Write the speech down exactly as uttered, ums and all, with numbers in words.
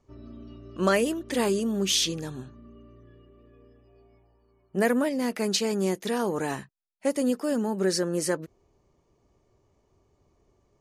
Моим троим мужчинам. Нормальное окончание траура — это никоим образом не забыть